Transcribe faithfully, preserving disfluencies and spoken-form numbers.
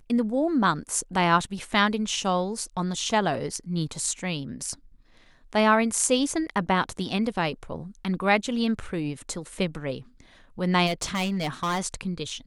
In the warm months, they are to be found in shoals on the shallows near to streams. They are in season about the end of April and gradually improve till February, when they attain their highest condition.